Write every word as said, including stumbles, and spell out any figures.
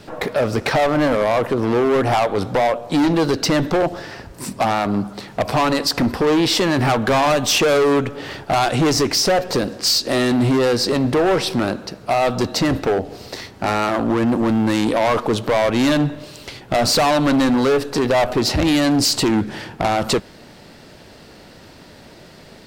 of the covenant, or Ark of the Lord, how it was brought into the temple um, upon its completion, and how God showed uh, His acceptance and His endorsement of the temple uh, when, when the Ark was brought in. Uh, Solomon then lifted up his hands to uh, to